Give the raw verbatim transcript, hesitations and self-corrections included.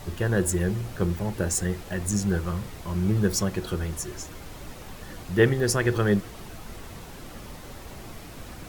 canadienne comme fantassin à dix-neuf ans en mille neuf cent quatre-vingt-dix. Dès mille neuf cent quatre-vingt-dix,